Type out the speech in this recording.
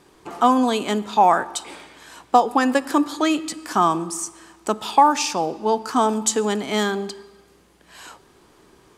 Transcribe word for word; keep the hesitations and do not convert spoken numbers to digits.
only in part. But when the complete comes, the partial will come to an end.